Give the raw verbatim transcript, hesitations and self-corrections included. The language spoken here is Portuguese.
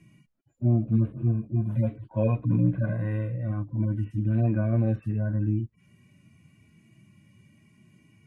o, o, o Black Cockman, cara, é, é uma comédia assim, bem legal, né? O seriado ali